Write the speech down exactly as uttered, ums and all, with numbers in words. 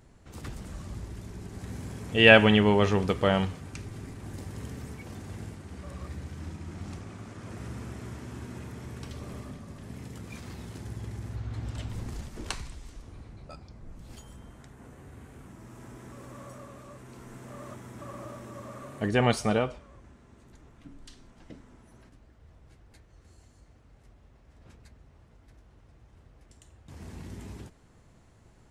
И я его не вывожу в ДПМ. А где мой снаряд?